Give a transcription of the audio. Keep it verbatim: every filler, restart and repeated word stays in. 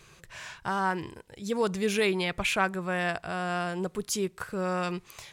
его движение пошаговое на пути к